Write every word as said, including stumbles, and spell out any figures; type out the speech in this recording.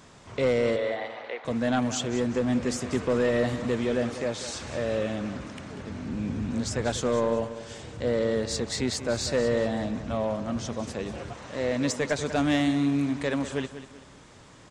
Eh, condenamos evidentemente este tipo de, de violencias, eh, en este caso eh, sexistas eh, no, no noso concello. Eh, neste caso tamén queremos felicitar